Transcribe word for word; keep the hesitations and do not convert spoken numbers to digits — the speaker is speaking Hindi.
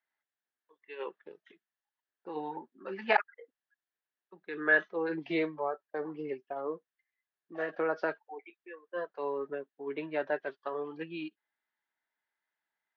Okay, okay, okay. तो मतलब कि आपने ओके, मैं तो गेम बहुत कम खेलता हूँ। मैं थोड़ा-सा कोडिंग पे हूँ ना, तो मैं कोडिंग ज़्यादा करता हूँ मतलब कि